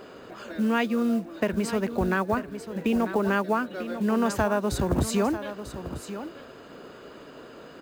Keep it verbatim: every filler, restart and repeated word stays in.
No hay un permiso de Conagua, vino Conagua, no nos ha dado solución.